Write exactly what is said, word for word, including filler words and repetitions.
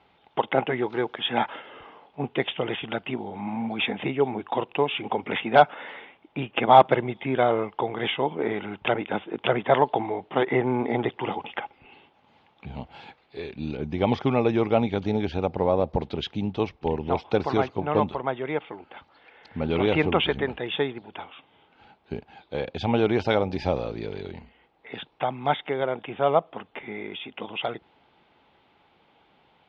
Por tanto, yo creo que será un texto legislativo muy sencillo, muy corto, sin complejidad, y que va a permitir al Congreso el tramitar, tramitarlo como en, en lectura única. No. Eh, digamos que una ley orgánica tiene que ser aprobada por tres quintos, por no, dos tercios. Por ma- no, no, por mayoría absoluta. Mayoría por ciento setenta y seis diputados. Sí. Eh, esa mayoría está garantizada a día de hoy. Está más que garantizada porque si todo sale